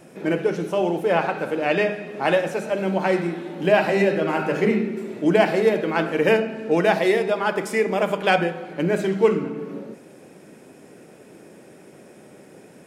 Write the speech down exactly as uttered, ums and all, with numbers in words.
ما نبداوش نصوروا فيها حتى في الاعلام على اساس ان محايدين، لا حياده مع التخريب ولا حياده مع الارهاب ولا حياده مع تكسير مرافق العباد. الناس الكل